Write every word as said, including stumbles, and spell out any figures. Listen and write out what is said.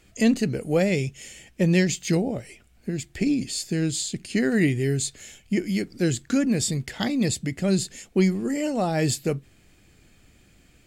intimate way, and there's joy, there's peace, there's security, there's you, you, there's goodness and kindness, because we realize the